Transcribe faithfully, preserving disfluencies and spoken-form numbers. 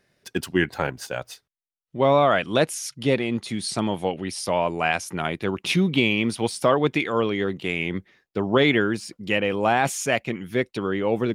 it's weird time stats. Well, all right, let's get into some of what we saw last night. There were two games. We'll start with the earlier game. The Raiders get a last-second victory over the